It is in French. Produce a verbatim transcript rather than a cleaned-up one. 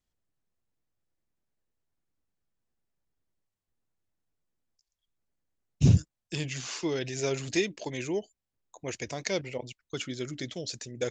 Et du coup, elle les a ajoutés le premier jour. Donc moi je pète un câble, je leur dis: «Pourquoi tu les ajoutes et tout?» On s'était mis d'accord.